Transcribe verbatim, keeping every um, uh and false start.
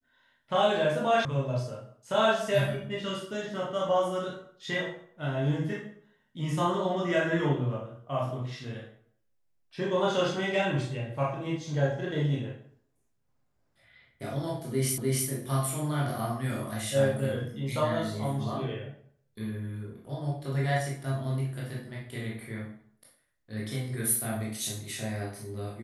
Tabiri caizse bağış yapıyorlarsa. Sadece seyahat etmeye çalıştıkları için hatta bazıları şey e, yönetim insanların olmadığı yerlere yolluyorlardı artık o kişileri. Çünkü ona çalışmaya gelmişti yani. Farklı niyet için geldikleri belliydi. Ya o noktada işte, işte patronlar da anlıyor aşağı Evet yukarı evet. İnsanlar enerjiyi anlaşılıyor falan. ya. Ee, O noktada gerçekten ona dikkat etmek gerekiyor. Ee, kendi göstermek için iş hayatında